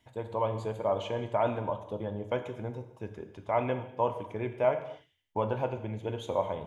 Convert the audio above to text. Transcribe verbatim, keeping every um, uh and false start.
محتاج طبعًا يسافر علشان يتعلّم أكتر، يعني فكرة إن أنت ت ت تتعلّم وتطوّر في الcareer بتاعك، هو ده الهدف بالنسبة لي بصراحة يعني.